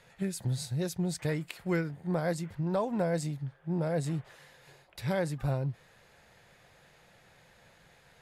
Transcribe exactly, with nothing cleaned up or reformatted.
Isthmus, Isthmus cake with marzipan, no narzi, marzi, tarzipan.